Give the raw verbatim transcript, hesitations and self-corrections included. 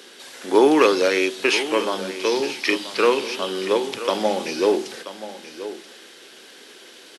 गौड़दये पुष्पवंतो चित्रौ संदौ तमोनिधौ।